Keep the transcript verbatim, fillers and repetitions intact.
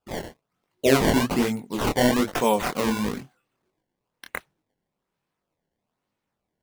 All seating was armoured class only.